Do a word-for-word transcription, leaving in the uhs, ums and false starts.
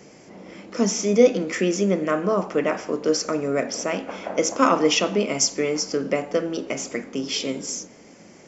Consider increasing the number of product photos on your website as part of the shopping experience to better meet expectations.